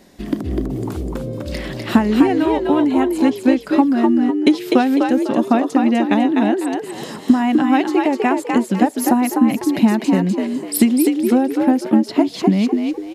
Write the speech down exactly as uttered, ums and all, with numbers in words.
Hallihallo und herzlich willkommen. Ich freue mich, dass du auch heute wieder reinhörst. Mein heutiger Gast ist Webseitenexpertin. Sie liebt WordPress und Technik